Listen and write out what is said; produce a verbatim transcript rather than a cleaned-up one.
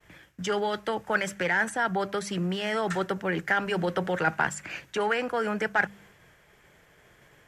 Yo voto con esperanza, voto sin miedo, voto por el cambio, voto por la paz. Yo vengo de un departamento